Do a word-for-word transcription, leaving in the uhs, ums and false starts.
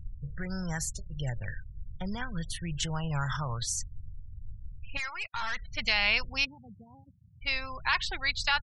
bringing us together. And now let's rejoin our hosts. Here we are today. We have a guest who actually reached out